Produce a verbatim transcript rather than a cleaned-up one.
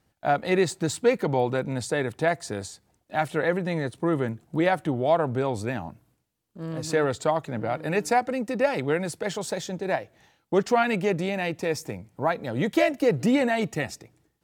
Um, it is despicable that in the state of Texas, after everything that's proven, we have to water bills down, mm-hmm. as Sarah's talking about. Mm-hmm. And it's happening today. We're in a special session today. We're trying to get D N A testing right now. You can't get D N A testing